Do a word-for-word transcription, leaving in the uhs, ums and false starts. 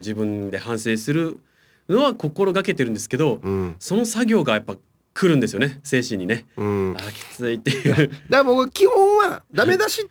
自分で反省するのは心がけてるんですけど、うん、その作業がやっぱ来るんですよね、精神にね、うん、あきついっていうだから僕基本はダメ出しっ